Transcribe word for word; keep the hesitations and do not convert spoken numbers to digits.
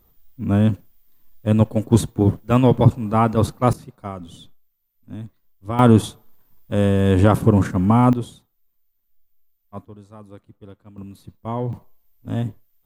né, é, no concurso público, dando oportunidade aos classificados. Né? Vários é, já foram chamados, autorizados aqui pela Câmara Municipal, né?